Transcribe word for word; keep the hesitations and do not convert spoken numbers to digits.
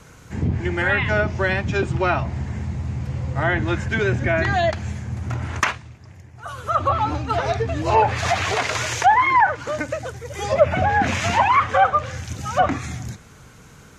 Numerica branch as well. All right, let's do this, guys. Let's do it. Oh. Oh.